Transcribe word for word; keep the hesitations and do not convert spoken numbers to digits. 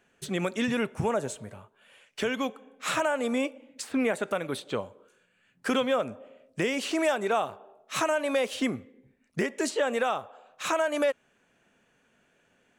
예수님은 인류를 구원하셨습니다. 결국 하나님이 승리하셨다는 것이죠. 그러면 내 힘이 아니라 하나님의 힘, 내 뜻이 아니라 하나님의